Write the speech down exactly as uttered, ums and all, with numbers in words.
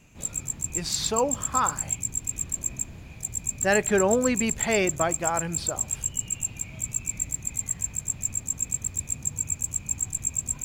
is so high that it could only be paid by God himself.